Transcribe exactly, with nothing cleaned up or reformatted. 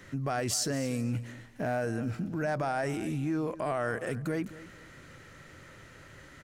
by saying, uh, Rabbi, you are a great